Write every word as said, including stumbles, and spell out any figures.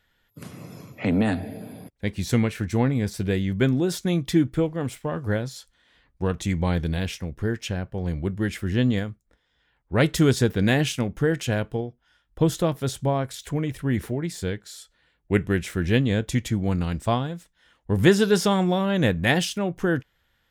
Amen. Thank you so much for joining us today. You've been listening to Pilgrim's Progress, brought to you by the National Prayer Chapel in Woodbridge, Virginia. Write to us at the National Prayer Chapel, Post Office Box twenty-three forty-six, Woodbridge, Virginia two two one nine five, or visit us online at National Prayer